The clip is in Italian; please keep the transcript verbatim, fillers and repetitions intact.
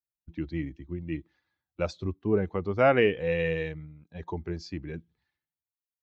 utility, quindi la struttura in quanto tale è, è comprensibile.